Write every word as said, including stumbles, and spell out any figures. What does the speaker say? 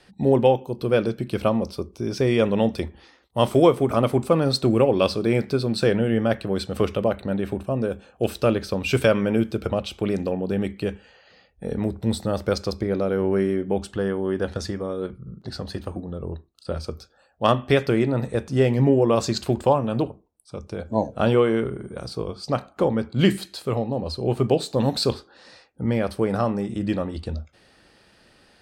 mål bakåt och väldigt mycket framåt. Så det säger ändå någonting. Man får, han har fortfarande en stor roll. Alltså det är inte som du säger, nu är det ju McAvoy som är första back. Men det är fortfarande ofta liksom tjugofem minuter per match på Lindholm. Och det är mycket eh, mot motståndarnas bästa spelare. Och i boxplay och i defensiva liksom, situationer. Och, så här, så att, och han petar in en, ett gäng mål och assist fortfarande ändå. Så att, eh, ja. Han gör ju, alltså, snacka om ett lyft för honom. Alltså, och för Boston också. Med att få in han i, i dynamiken.